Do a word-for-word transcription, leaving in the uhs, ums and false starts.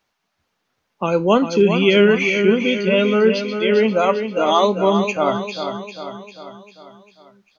I want to hear Shubby Taylor's Tearing Up the Album chart.